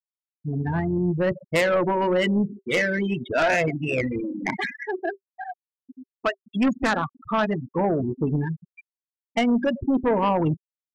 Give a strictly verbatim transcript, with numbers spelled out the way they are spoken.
And I'm the terrible and scary guardian. But you've got a heart of gold, Tina. And good people always